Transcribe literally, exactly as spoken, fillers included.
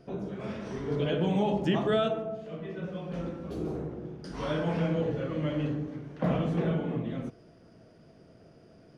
So Ellbogen hoch, Deep Breath. Okay, das noch. So Ellbogen hoch, Ellbogen bei mir. Alles so Ellbogen die ganze Zeit.